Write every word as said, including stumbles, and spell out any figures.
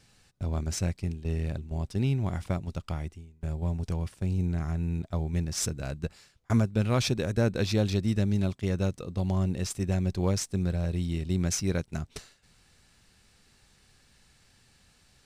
ومساكن للمواطنين وإعفاء متقاعدين ومتوفين عن أو من السداد. محمد بن راشد: إعداد أجيال جديدة من القيادات، ضمان استدامة واستمرارية لمسيرتنا.